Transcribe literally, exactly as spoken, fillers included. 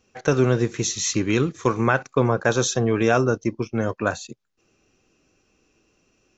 Es tracta d'un edifici civil format com a casa senyorial de tipus neoclàssic.